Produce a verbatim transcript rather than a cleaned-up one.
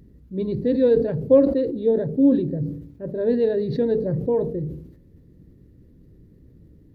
Ministerio de Transporte y Obras Públicas, a través de la División de Transporte.